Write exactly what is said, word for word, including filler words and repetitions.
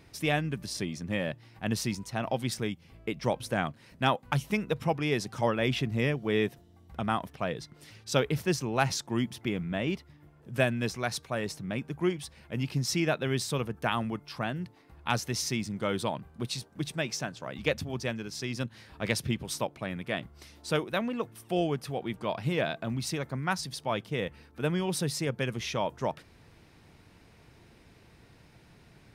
It's the end of the season here, end of season ten. Obviously, it drops down. Now, I think there probably is a correlation here with amount of players. So if there's less groups being made, then there's less players to make the groups, and you can see that there is sort of a downward trend as this season goes on, which is which makes sense, right? You get towards the end of the season, I guess people stop playing the game. So then we look forward to what we've got here, and we see like a massive spike here, but then we also see a bit of a sharp drop.